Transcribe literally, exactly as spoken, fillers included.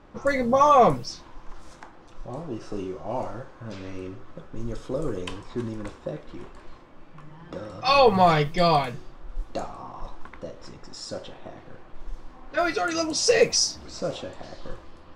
freaking bombs. Well, obviously you are. I mean, I mean you're floating. It shouldn't even affect you. Duh. Oh my god. Duh. That Ziggs is such a hacker. No, he's already level six. Such a hacker.